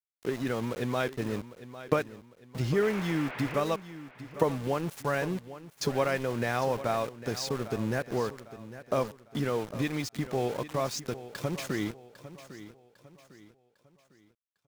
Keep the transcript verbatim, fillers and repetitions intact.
you know, in my opinion. But hearing you develop from one friend to what I know now about the sort of the network of, you know, Vietnamese people across the country,